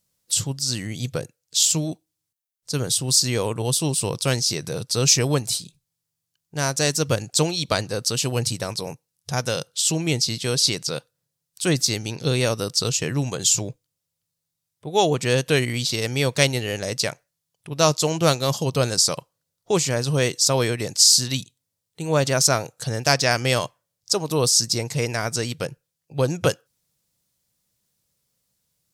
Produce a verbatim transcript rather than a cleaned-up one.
出自于一本书，这本书是由罗素所撰写的哲学问题。那在这本中译版的哲学问题当中，它的书面其实就写着最简明扼要的哲学入门书。不过我觉得对于一些没有概念的人来讲，读到中段跟后段的时候，或许还是会稍微有点吃力。另外加上可能大家没有这么多的时间可以拿着一本文本